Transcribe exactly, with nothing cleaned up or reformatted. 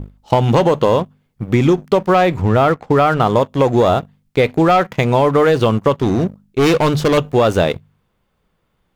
সম্ভৱতঃ বিলুপ্তপ্ৰায় ঘোঁৰাৰ খুৰাৰ নালত লগোৱা কেঁকুৰাৰ ঠেঙৰ দৰে যন্ত্ৰটোও এই অঞ্চলত পোৱা যায়।